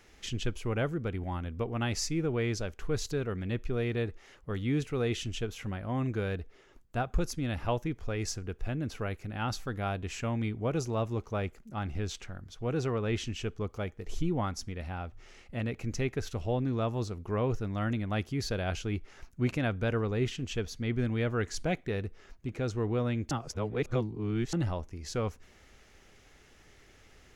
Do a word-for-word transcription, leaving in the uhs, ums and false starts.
relationships are what everybody wanted. But when I see the ways I've twisted or manipulated or used relationships for my own good, that puts me in a healthy place of dependence where I can ask for God to show me, what does love look like on his terms? What does a relationship look like that he wants me to have? And it can take us to whole new levels of growth and learning. And like you said, Ashley, we can have better relationships maybe than we ever expected because we're willing to not unhealthy. So if